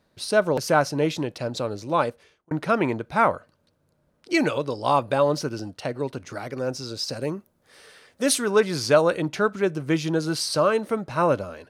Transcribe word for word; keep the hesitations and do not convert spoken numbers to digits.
several assassination attempts on his life when coming into power. You know, the law of balance that is integral to Dragonlance as a setting. This religious zealot interpreted the vision as a sign from Paladine,